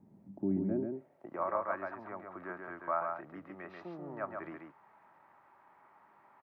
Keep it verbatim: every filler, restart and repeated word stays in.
있는 여러 가지 성경 구절들과 믿음의 신념들이